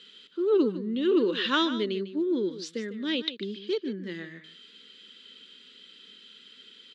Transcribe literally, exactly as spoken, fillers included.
Who knew how many wolves there might be hidden there?